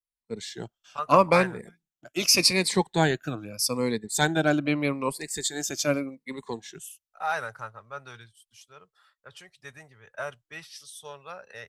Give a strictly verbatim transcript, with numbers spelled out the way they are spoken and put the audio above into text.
karışıyor. Kankam Ama ben aynı ya. ya ilk seçeneğe çok daha yakınım ya. Sana öyle diyeyim. Sen de herhalde benim yerimde olsa ilk seçeneği seçerdin gibi konuşuyorsun. Aynen kankam ben de öyle düş- düşünüyorum. Ya çünkü dediğin gibi eğer beş yıl sonra e,